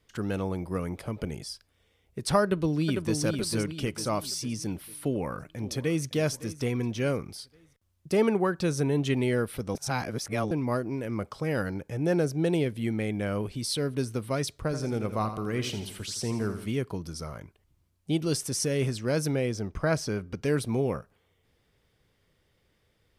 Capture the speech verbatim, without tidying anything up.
instrumental in growing companies. It's hard to believe hard to this believe episode believe kicks off season four, and today's guest is Damon Jones. Damon worked as an engineer for the Aston Martin and McLaren, and then, as many of you may know, he served as the vice president of operations for Singer Vehicle Design. Needless to say, his resume is impressive, but there's more.